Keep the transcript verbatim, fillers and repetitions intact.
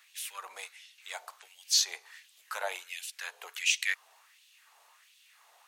formy, jak pomoci Ukrajině v této těžké